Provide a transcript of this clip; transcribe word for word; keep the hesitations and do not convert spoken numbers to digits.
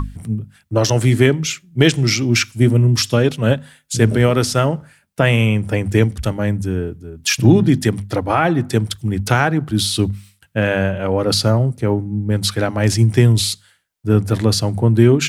Nós não vivemos, mesmo os, os que vivem no mosteiro, não é? Sempre em oração, têm, têm tempo também de, de, de estudo e tempo de trabalho e tempo de comunitário, por isso uh, a oração, que é o momento se calhar mais intenso da relação com Deus,